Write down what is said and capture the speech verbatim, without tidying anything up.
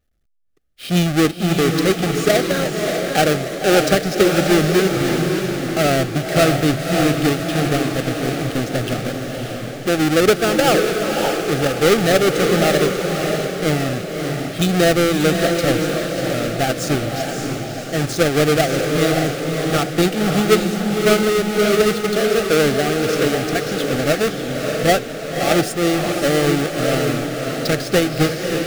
he would either take himself out, out of, or Texas State would do a move uh, because they feared getting turned down technically in case that job happened. What we later found out is that they never took him out of it, and he never looked at Tulsa uh, that serious. And so whether that was him not thinking he was firmly in the race for Tulsa or wanting to stay in Texas or whatever, but obviously a um, Texas State